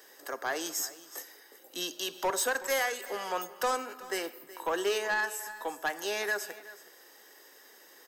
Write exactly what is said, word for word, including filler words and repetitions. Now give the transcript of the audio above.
nuestro país. Y, y por suerte hay un montón de colegas, compañeros